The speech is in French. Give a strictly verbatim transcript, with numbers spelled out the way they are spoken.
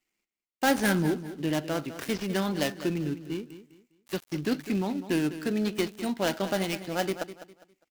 Pas un mot de la part du président de la communauté sur ces documents de communication pour la campagne électorale des partis.